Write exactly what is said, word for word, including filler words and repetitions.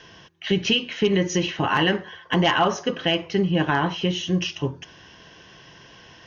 Kritik findet sich vor allem an der ausgeprägten hierarchischen Struktur.